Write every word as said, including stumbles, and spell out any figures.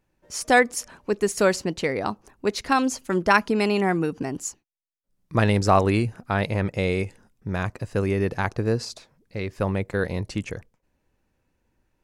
starts with the source material, which comes from documenting our movements. My name's Ali. I am a M A C-affiliated activist, a filmmaker, and teacher.